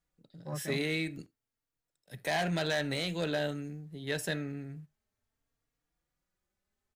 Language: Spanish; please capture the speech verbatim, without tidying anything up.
Sí, Karmaland, Egoland, y hacen